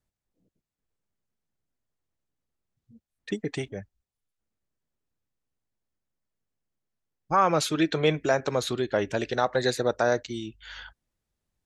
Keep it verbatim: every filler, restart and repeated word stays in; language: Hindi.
ठीक है ठीक है। हाँ, मसूरी तो मेन प्लान तो मसूरी का ही था, लेकिन आपने जैसे बताया कि